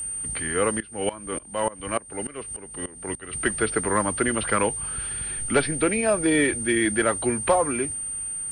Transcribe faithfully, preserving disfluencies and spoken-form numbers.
que ahora mismo va a abandonar, por lo menos por, por, por lo que respecta a este programa, Toni Mascaró, la sintonía de, de, de la culpable